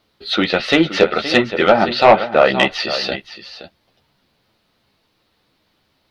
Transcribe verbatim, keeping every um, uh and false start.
suisa seitse protsenti vähem saasteaineid sisse.